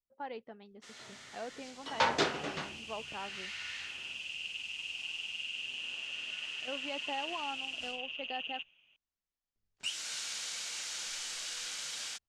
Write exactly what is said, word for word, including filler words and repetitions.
Eu parei também de assistir. Aí eu tenho vontade de voltar a ver. Eu vi até o ano. Eu cheguei até a